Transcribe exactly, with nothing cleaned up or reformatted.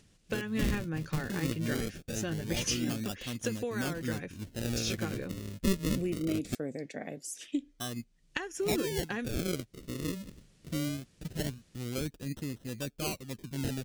But I'm going to have my car. I can drive. It's not a big deal. It's a four-hour drive to Chicago. We've made further drives. um, Absolutely. I'm...